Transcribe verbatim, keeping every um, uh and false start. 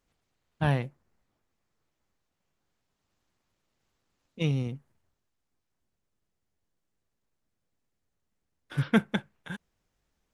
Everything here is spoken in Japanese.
はい。ええ。